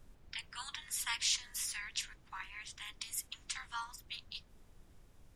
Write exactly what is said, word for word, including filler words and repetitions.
The golden section search requires that these intervals be equal.